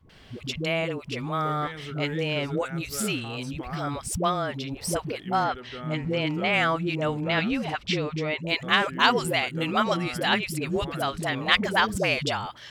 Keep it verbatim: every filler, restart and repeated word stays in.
with your dad or with your mom, and then what you see, and you become a sponge and you soak it up, and then now, you know, now you have children, and I, I was that, and my mother used to, I used to get whoopings all the time, not because I was bad, y'all,